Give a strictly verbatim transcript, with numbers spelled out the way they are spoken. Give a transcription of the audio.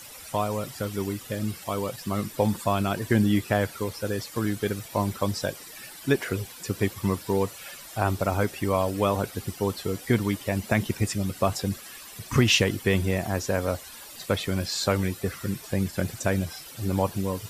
fireworks over the weekend. Fireworks at the moment, bonfire night. If you're in the U K, of course, that is probably a bit of a foreign concept, literally, to people from abroad. Um, but I hope you are well. Hope you're looking forward to a good weekend. Thank you for hitting on the button. Appreciate you being here as ever, especially when there's so many different things to entertain us in the modern world.